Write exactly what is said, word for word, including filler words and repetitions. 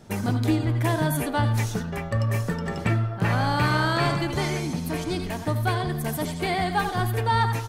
Mam kilka razy dwa, trzy. A gdy mi coś nie gra, to walca zaśpiewam raz, dwa.